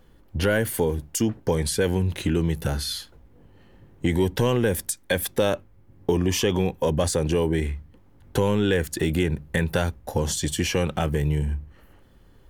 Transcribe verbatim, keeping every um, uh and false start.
drive for two point seven kilometers. You go turn left after Olusegun Obasanjo Way. Turn left again, enter Constitution Avenue.